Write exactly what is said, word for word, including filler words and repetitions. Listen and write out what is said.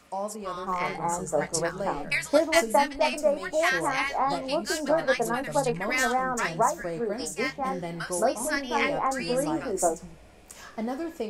all the other fragrances that go later. Here's with them seven days four pack and looking good with a nice weather coming around right through the weekend. And then go all the way up to July. Another thing